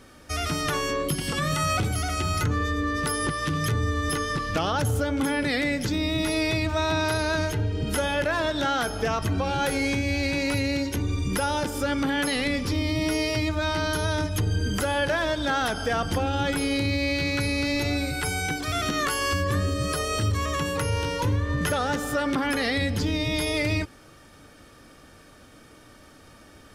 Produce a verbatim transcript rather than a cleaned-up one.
दास म्हणे जीव जडला त्या पायी, दास म्हणे जीव जडला त्या पायी, दास म्हणे जीव